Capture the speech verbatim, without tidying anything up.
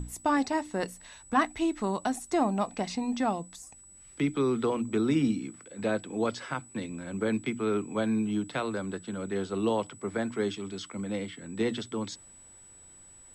Despite efforts, black people are still not getting jobs. People don't believe that what's happening, and when people, when you tell them that, you know, there's a law to prevent racial discrimination, they just don't.